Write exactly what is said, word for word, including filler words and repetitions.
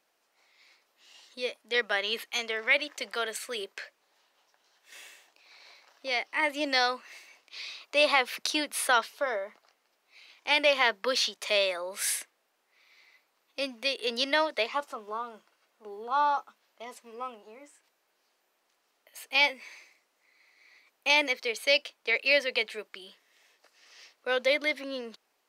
Yeah, they're buddies, and they're ready to go to sleep. Yeah, as you know, they have cute soft fur, and they have bushy tails. And they, and you know, they have some long, long, they have some long ears. And, and if they're sick, their ears will get droopy. Well, they're living in